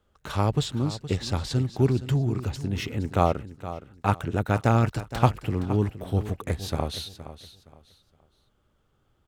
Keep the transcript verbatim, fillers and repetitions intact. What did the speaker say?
خوابس منز احساسن کوٚر دوٗر گژھنہٕ نش انکار، اکھ لگاتار تہٕ تھپھ تلن وول خوفک احساس۔